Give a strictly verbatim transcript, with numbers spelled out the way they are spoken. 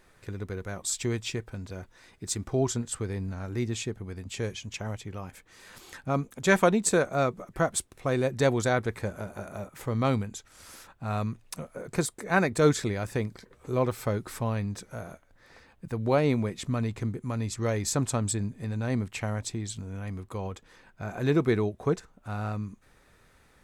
a little bit about stewardship and uh, its importance within uh, leadership and within church and charity life. Um, Jeff, I need to uh, perhaps play devil's advocate uh, uh, for a moment, because um, anecdotally, I think a lot of folk find uh, the way in which money can be, money's raised, sometimes in, in the name of charities and in the name of God, uh, a little bit awkward. Um,